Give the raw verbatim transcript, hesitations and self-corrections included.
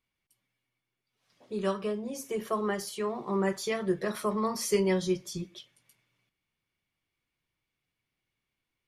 Il organise des formations en matière de performance énergétique.